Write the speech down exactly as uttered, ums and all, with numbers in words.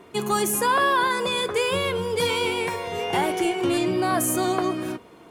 Koysan edimdim, əkimin nasıl